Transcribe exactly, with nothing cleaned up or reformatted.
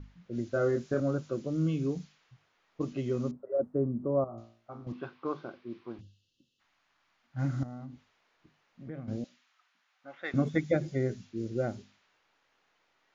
Elizabeth se molestó conmigo porque yo no estoy atento a, a muchas cosas y pues, ajá, bueno, no sé, no sé qué hacer, de verdad.